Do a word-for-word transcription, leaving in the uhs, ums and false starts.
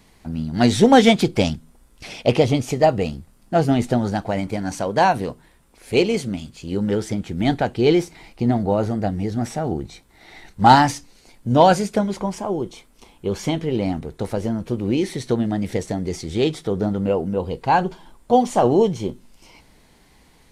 caminho. Mas uma a gente tem, é que a gente se dá bem. Nós não estamos na quarentena saudável? Felizmente. E o meu sentimento àqueles que não gozam da mesma saúde. Mas nós estamos com saúde. Eu sempre lembro, estou fazendo tudo isso, estou me manifestando desse jeito, estou dando o meu, o meu recado, com saúde.